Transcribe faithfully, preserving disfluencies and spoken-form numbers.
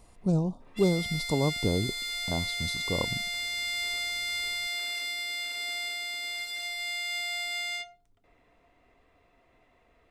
"Well, where's Mister Loveday?" asked Missus Garland.